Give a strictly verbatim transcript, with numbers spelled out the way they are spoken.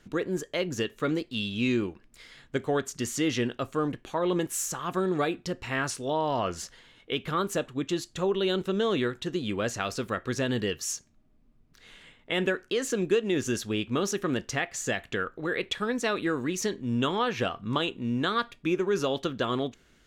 Britain's exit from the E U. The court's decision affirmed Parliament's sovereign right to pass laws, a concept which is totally unfamiliar to the U S House of Representatives. And there is some good news this week, mostly from the tech sector, where it turns out your recent nausea might not be the result of Donald